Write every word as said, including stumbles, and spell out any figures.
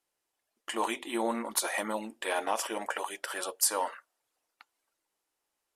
Chloridionen und zur Hemmung der Natriumchlorid-Resorption.